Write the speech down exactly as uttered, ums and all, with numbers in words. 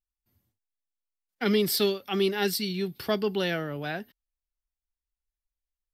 I mean, so I mean, as you you probably are aware,